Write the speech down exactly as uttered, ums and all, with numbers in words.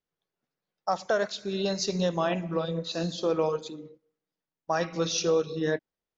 After experiencing a mind-blowing sensual orgy, Mike was sure he had